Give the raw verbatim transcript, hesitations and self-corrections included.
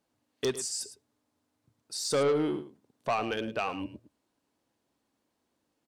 It's so fun and dumb.